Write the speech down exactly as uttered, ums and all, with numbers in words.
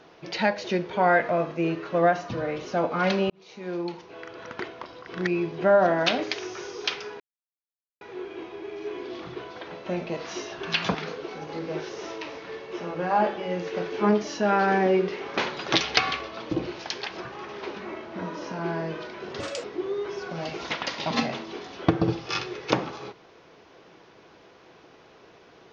textured part of the clerestory. So I need to reverse. I think it's, uh, let's do this. So that is the front side. Front side. This way. Okay.